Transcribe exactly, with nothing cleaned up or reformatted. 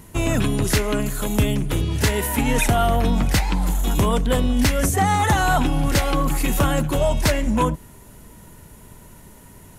Yêu rồi không nên nhìn về phía sau, một lần nữa sẽ đau đầu khi phải cố quên một